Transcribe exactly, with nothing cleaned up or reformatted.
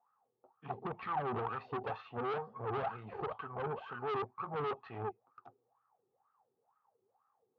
Il continue la récitation et varie fortement selon la communauté.